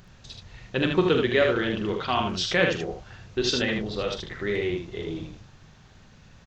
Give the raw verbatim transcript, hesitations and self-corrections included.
and then put them together into a common schedule. This enables us to create a